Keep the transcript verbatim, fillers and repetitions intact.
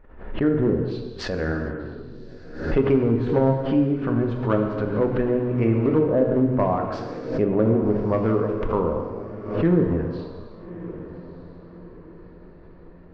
Here it is, said Aramis, taking a small key from his breast and opening a little ebony box inlaid with mother of pearl. Here it is.